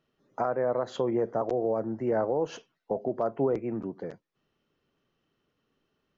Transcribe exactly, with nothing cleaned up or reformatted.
Are arrazoi eta gogo handiagoz okupatu egin dute.